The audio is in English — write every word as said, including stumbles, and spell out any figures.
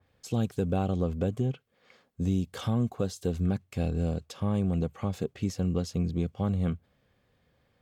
It's like the Battle of Badr, the conquest of Mecca, the time when the Prophet, peace and blessings be upon him,